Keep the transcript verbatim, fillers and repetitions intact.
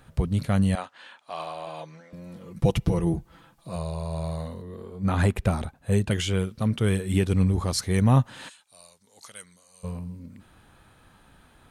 podnikania a podporu na hektár. Hej, takže tamto je jednoduchá schéma. Okrem